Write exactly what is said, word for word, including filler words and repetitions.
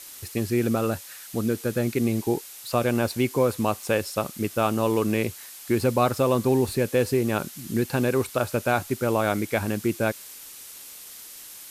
pistin silmälle, mutta nyt etenkin niin kuin sarjan näissä vikoismatseissa, mitä on ollut, niin kyllä se Barsalla on tullut sieltä esiin, ja nyt hän edustaa sitä tähtipelaajaa, mikä hänen pitää.